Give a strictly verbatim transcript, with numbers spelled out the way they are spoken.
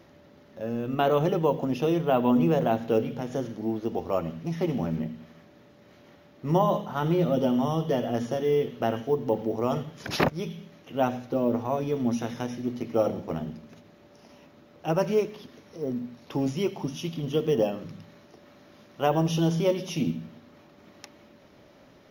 مراحل واکنش‌های روانی و رفتاری پس از بروز بحرانه. این خیلی مهمه. ما همه آدم‌ها در اثر برخورد با بحران یک رفتارهای مشخصی رو تکرار می‌کنند. اول یک توضیح کوچیک اینجا بدم. روانشناسی یعنی چی؟